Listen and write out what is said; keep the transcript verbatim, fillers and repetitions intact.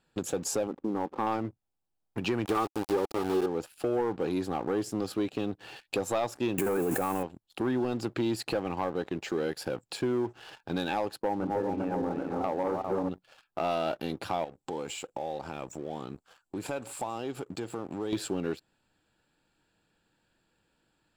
It said seventeen all-time. Jimmy Johnson's the all-time leader with four, but he's not racing this weekend. Keselowski and Joey Logano, three wins apiece. Kevin Harvick and Truex have two. And then Alex Bowman, Morgan Cameron, and Kyle Larson, uh, and Kyle Busch all have one. We've had five different race winners